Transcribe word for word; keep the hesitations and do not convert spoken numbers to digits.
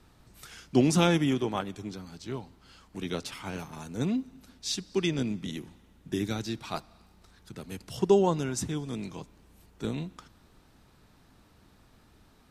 농사의 비유도 많이 등장하죠. 우리가 잘 아는 씨 뿌리는 비유, 네 가지 밭, 그 다음에 포도원을 세우는 것 등